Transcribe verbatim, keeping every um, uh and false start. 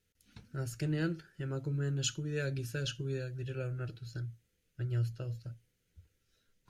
Azkenean, emakumeen eskubideak giza eskubideak direla onartu zen, baina ozta-ozta.